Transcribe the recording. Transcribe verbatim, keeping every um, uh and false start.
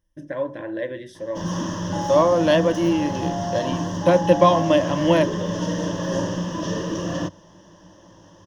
اتعودت على اللعيبة دي الصراحة. آه، اللعيبة دي يعني تلات أرباعهم أموات.